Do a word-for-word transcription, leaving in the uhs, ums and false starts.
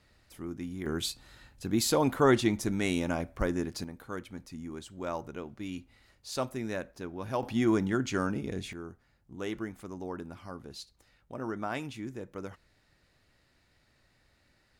through the years to be so encouraging to me, and I pray that it's an encouragement to you as well, that it'll be something that uh, will help you in your journey as you're laboring for the Lord in the harvest. I want to remind you that Brother